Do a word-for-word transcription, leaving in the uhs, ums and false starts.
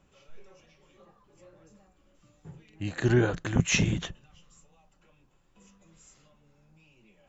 икра отключить